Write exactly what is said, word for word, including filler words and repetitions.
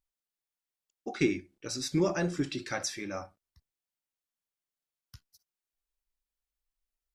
Okay, das ist nur ein Flüchtigkeitsfehler.